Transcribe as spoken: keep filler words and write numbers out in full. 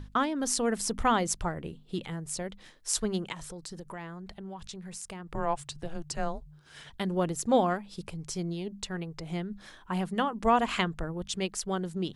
"I am a sort of surprise party," he answered, swinging Ethel to the ground and watching her scamper off to the hotel. "And what is more," he continued, turning to him, "I have not brought a hamper, which makes one of me.